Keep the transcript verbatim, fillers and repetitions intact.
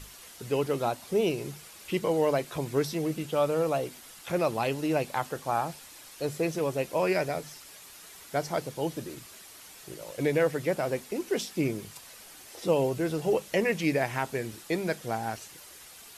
the dojo got clean, people were like conversing with each other, like kind of lively, like after class. And Sensei was like, oh yeah, that's that's how it's supposed to be, you know. And they never forget that. I was like, interesting. So there's a whole energy that happens in the class